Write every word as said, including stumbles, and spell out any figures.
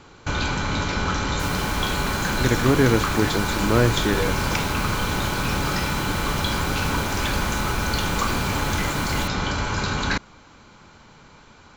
Григорий Распутин, седьмая серия.